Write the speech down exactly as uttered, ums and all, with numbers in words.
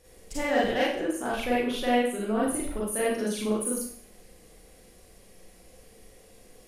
Teller direkt ins Waschbecken stellt, sind neunzig Prozent des Schmutzes